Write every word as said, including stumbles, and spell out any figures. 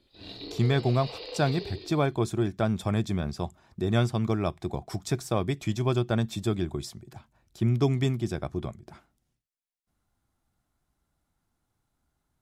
김해공항 확장이 백지화할 것으로 일단 전해지면서 내년 선거를 앞두고 국책 사업이 뒤집어졌다는 지적이 일고 있습니다. 김동빈 기자가 보도합니다.